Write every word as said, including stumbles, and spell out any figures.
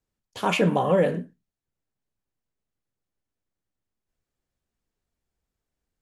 他是盲人。